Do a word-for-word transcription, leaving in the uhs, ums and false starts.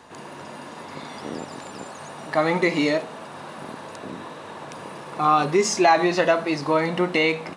Coming to here, uh, this LabVIEW setup is going to take